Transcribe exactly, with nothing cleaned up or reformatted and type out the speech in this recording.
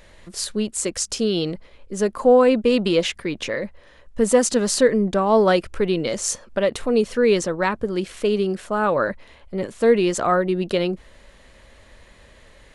Sweet sixteen is a coy, babyish creature, possessed of a certain doll-like prettiness, but at twenty-three is a rapidly fading flower, and at thirty is already beginning